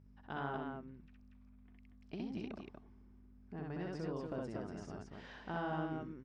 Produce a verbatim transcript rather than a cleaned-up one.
Um, and you. Uh, my notes are a little fuzzy on this one. Um,